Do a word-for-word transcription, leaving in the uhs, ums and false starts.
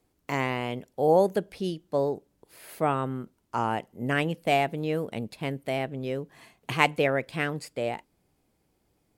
and all the people from uh, ninth Avenue and tenth Avenue had their accounts there.